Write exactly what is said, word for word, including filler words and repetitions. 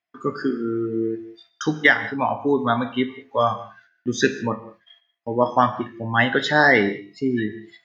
ก็คือทุกอย่างที่หมอพูดมาเมื่อกี้ผมก็รู้สึกหมดเพราะว่าความผิดของไม้ก็ใช่ที่